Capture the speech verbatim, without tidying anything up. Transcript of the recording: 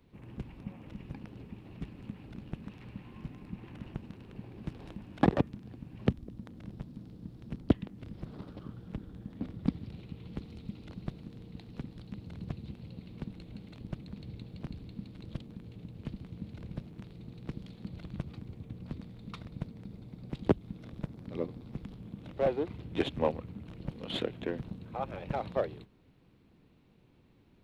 President? Just a moment, Secretary. Hi, how are you?